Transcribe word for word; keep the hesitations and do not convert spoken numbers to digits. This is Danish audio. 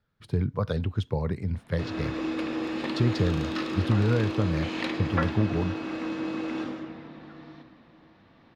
til, hvordan du kan spotte en falsk app. Tjek tallene, hvis du leder efter en app, som du med god grund